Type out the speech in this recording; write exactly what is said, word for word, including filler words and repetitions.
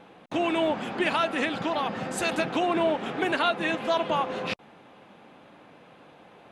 كونوا بهذه الكرة ستكون من هذه الضربة.